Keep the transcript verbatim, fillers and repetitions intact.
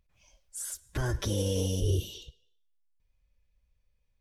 Spooky.